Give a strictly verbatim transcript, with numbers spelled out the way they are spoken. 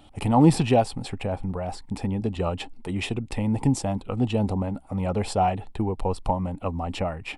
I can only suggest, Mister Chaffanbrass, continued the judge, that you should obtain the consent of the gentleman on the other side to a postponement of my charge.